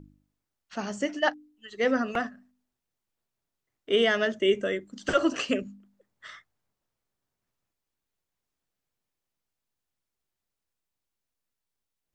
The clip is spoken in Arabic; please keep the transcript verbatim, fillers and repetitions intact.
فحسيت لا، مش جايبه همها. ايه عملت ايه طيب؟ كنت بتاخد كام؟